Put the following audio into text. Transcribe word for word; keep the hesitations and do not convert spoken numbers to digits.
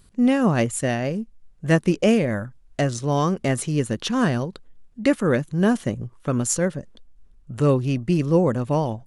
Now I say, that the heir, as long as he is a child, differeth nothing from a servant, though he be lord of all.